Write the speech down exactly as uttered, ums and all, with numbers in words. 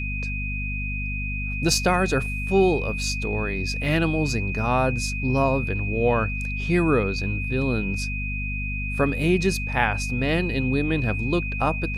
The stars are full of stories, animals and gods, love and war, heroes and villains. From ages past, men and women have looked up at the